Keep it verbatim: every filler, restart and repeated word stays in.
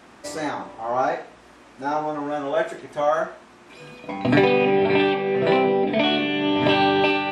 Sound, all right? Now I want to run electric guitar.